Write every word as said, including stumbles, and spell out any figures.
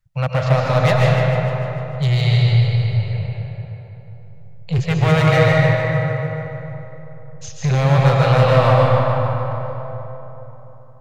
una persona todavía. Y, y sí puede que, si lo vemos desde el lado